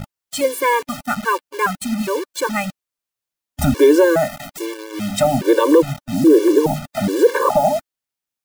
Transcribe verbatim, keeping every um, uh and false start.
chuyên gia tội phạm học Đào Trung Hiếu cho hay. Thực tế ra thì trong một cái đám đông người bị lừa rất khó